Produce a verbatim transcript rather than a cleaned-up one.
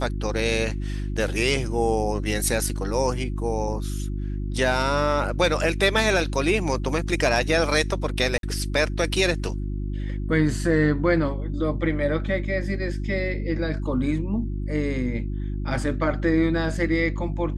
factores de riesgo, bien sea psicológicos. Ya, bueno, el tema es el alcoholismo. Tú me explicarás ya el resto porque el experto aquí eres tú. Pues eh, bueno, lo primero que hay que decir es que el alcoholismo eh, hace parte de una serie de comportamientos